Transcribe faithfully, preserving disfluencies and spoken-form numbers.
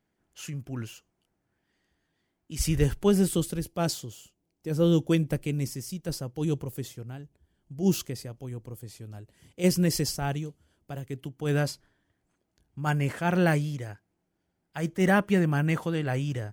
su impulso. Y si después de estos tres pasos te has dado cuenta que necesitas apoyo profesional, busca ese apoyo profesional. Es necesario para que tú puedas manejar la ira. Hay terapia de manejo de la ira.